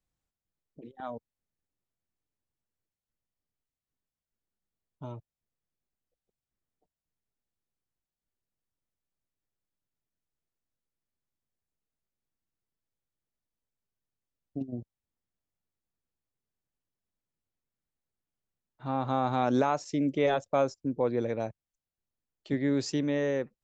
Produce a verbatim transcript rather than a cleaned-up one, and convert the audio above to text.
बढ़िया हो। हाँ। हम्म। हाँ हाँ हाँ, लास्ट सीन के आसपास तुम पहुंच गए लग रहा है। क्योंकि उसी में